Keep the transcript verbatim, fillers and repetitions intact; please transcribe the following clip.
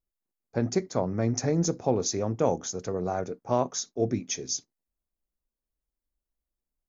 Penticton maintains a policy on dogs that are allowed at parks or beaches.